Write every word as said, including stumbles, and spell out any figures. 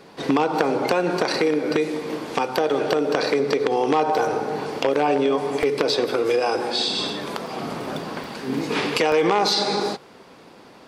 Matan tanta gente, mataron tanta gente como matan por año estas enfermedades, que además